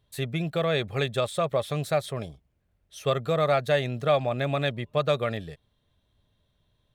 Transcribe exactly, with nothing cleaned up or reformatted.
ଶିବିଙ୍କର ଏଭଳି ଯଶ ପ୍ରଶଂସା ଶୁଣି, ସ୍ୱର୍ଗର ରାଜା ଇନ୍ଦ୍ର ମନେ ମନେ ବିପଦ ଗଣିଲେ ।